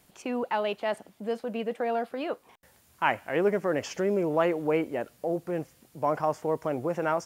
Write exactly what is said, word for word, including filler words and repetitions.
to L H S, this would be the trailer for you. Hi, are you looking for an extremely lightweight yet open bunkhouse floor plan with an outside